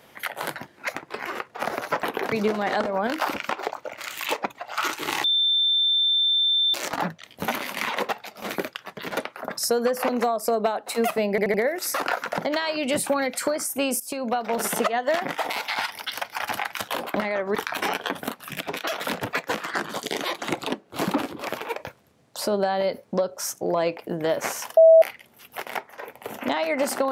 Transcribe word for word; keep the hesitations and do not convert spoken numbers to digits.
redo my other one. So this one's also about two fingers. And now you just want to twist these two bubbles together. And I gotta re so that it looks like this. Now you're just going